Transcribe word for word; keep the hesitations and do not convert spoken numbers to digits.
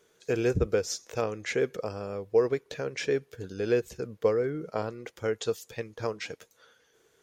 Elizabeth Township, uh, Warwick Township, Lilith Borough, and parts of Penn Township.